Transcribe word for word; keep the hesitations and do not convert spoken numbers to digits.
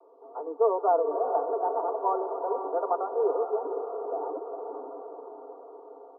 අනික ඕක අරගෙන ගන්න ගන්න හැම කෝල් එකකටම ඉස්සරහට මට වගේ එහෙ කියන්නේ